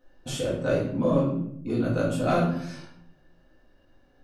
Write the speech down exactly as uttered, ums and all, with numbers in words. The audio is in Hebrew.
שעלתה אתמול, יונתן שאל